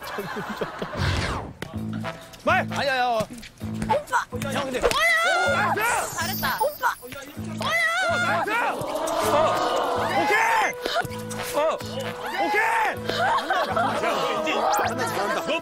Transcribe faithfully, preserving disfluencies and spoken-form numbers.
말! 아니야, 야. 오빠! 형, 근데. 어야! 나이스! 잘했다. 오빠! 어야! 나이스! 어! 오케이! 어! 오케이! 야, 이제 잘한다.